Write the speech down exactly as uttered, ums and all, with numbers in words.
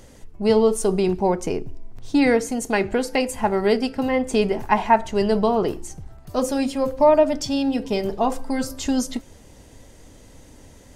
will also be imported. Here, since my prospects have already commented, I have to enable it. Also, if you're part of a team, you can of course choose to